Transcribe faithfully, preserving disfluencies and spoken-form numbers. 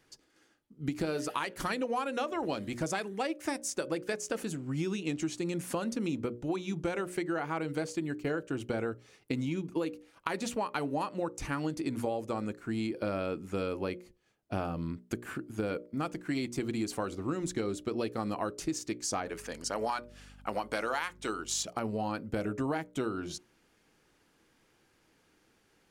because I kind of want another one because I like that stuff. Like that stuff is really interesting and fun to me, but boy, you better figure out how to invest in your characters better. And you like, I just want, I want more talent involved on the cre, uh, the like, um, the, the, not the creativity as far as the rooms goes, but like on the artistic side of things. I want, I want better actors. I want better directors.